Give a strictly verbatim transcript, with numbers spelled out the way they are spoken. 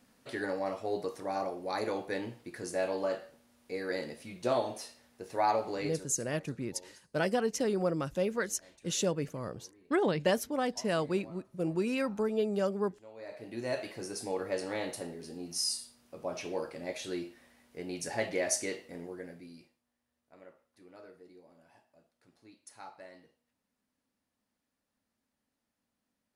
You're going to want to hold the throttle wide open because that'll let air in. If you don't, the throttle blades... Magnificent attributes. But I got to tell you, one of my favorites is Shelby Farms. Really? That's what I tell. We, we When we are bringing young... There's no way I can do that because this motor hasn't ran in ten years. It needs a bunch of work. And actually, it needs a head gasket, and we're going to be... I'm going to do another video on a, a complete top-end